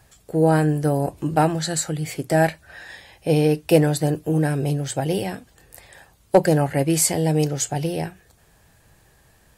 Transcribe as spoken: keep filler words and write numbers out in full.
cuando vamos a solicitar eh, que nos den una minusvalía o que nos revisen la minusvalía.